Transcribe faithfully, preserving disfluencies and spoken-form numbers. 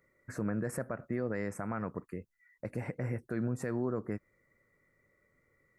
resumen de ese partido de esa mano, porque es que es- estoy muy seguro que